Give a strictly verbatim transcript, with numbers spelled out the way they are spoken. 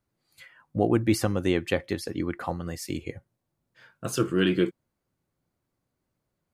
What would be some of the objectives that you would commonly see here? That's a really good